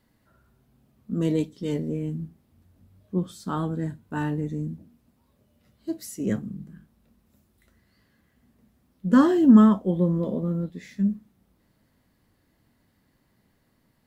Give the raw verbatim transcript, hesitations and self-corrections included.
meleklerin, ruhsal rehberlerin hepsi yanında. Daima olumlu olanı düşün.